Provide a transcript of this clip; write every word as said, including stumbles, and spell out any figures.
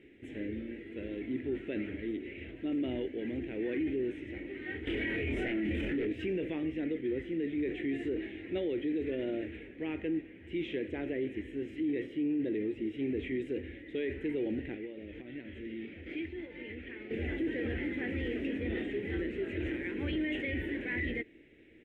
成的一部分而已。那么我们凯沃一直想想有新的方向，都比如说新的一个趋势。那我觉得这个 bra 跟 T 恤加在一起是一个新的流行、新的趋势，所以这是我们凯沃的方向之一。其实我平常就觉得不穿内衣是一件很舒服的事情，然后因为这一次 bra T 的